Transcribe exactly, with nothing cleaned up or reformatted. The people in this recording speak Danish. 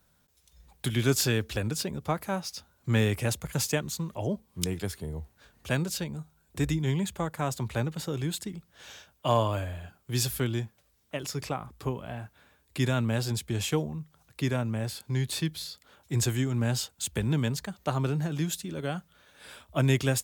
Du lytter til Plantetinget podcast med Kasper Christiansen og Niklas Kingo. Plantetinget, det er din yndlingspodcast om plantebaseret livsstil, og øh, vi er selvfølgelig altid klar på at give dig en masse inspiration, give dig en masse nye tips, interviewe en masse spændende mennesker, der har med den her livsstil at gøre. Og Niklas,